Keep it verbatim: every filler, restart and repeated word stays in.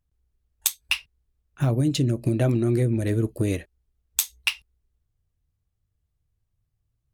Ahabw'enki nokunda munonga ebimuri ebirikwera?